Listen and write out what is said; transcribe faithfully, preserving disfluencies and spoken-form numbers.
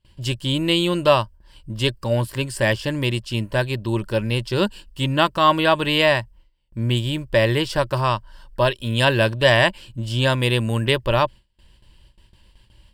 जकीन नेईं होंदा जे कौंसलिङ सैशन मेरी चिंता गी दूर करने च किन्ना कामयाब रेहा ऐ। मिगी पैह्‌लें शक्क हा, पर इ'यां लगदा ऐ जि'यां मेरे मूंढे परा भार टुट्टी गेआ ऐ।